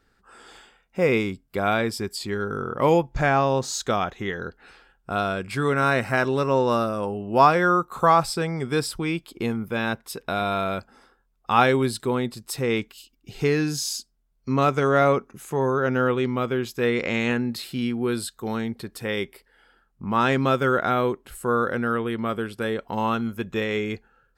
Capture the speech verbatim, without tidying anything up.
Hey guys, it's your old pal Scott here. Uh, Drew and I had a little uh, wire crossing this week in that uh, I was going to take his mother out for an early Mother's Day, and he was going to take my mother out for an early Mother's Day on the day